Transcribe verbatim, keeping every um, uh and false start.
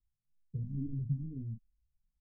So I remember talking to him.